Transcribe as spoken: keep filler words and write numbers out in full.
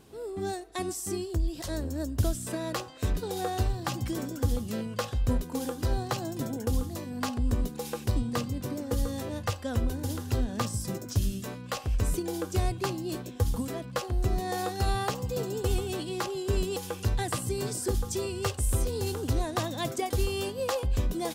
Waan silih angkosan langgeuning ukur lamunan ngedak ka maha suci sing jadi gulatan diri asih suci sing jadi